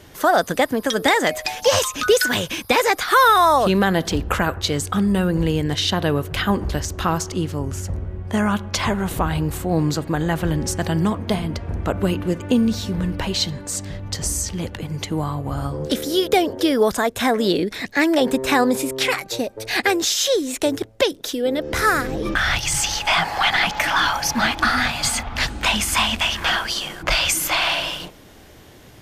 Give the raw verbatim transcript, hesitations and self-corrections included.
Follow to get me to the desert. Yes, this way, desert hole! Humanity crouches unknowingly in the shadow of countless past evils. There are terrifying forms of malevolence that are not dead, but wait with inhuman patience to slip into our world. If you don't do what I tell you, I'm going to tell Missus Cratchit, and she's going to bake you in a pie. I see them when I close my eyes. They say they know you. They say